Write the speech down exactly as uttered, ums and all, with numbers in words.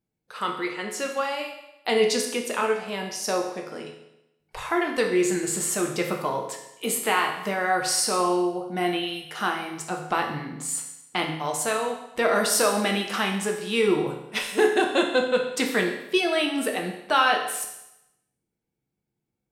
comprehensive way, and it just gets out of hand so quickly. Part of the reason this is so difficult is that there are so many kinds of buttons. And also, there are so many kinds of you. Different feelings and thoughts.